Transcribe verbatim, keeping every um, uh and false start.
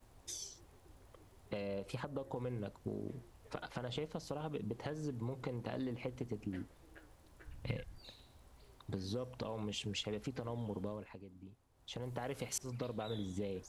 آه، في حد اقوى منك و... ف- فانا شايفها الصراحه ب- بتهذب، ممكن تقلل حته ال... آه، بالظبط. اه مش مش هيبقى في تنمر بقى والحاجات دي، عشان انت عارف احساس الضرب عامل ازاي.